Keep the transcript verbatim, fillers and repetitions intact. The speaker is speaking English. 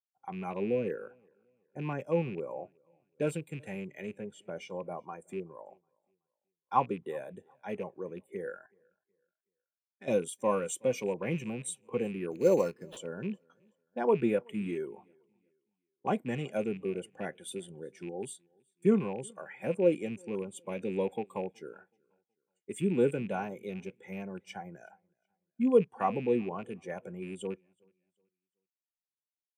I'm not a lawyer, and my own will doesn't contain anything special about my funeral. I'll be dead, I don't really care. As far as special arrangements put into your will are concerned, that would be up to you. Like many other Buddhist practices and rituals, funerals are heavily influenced by the local culture. If you live and die in Japan or China, you would probably want a Japanese or